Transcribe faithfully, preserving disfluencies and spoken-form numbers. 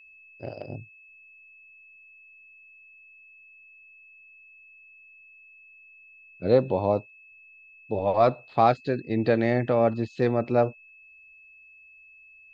Uh, अरे बहुत बहुत फास्ट इंटरनेट, और जिससे मतलब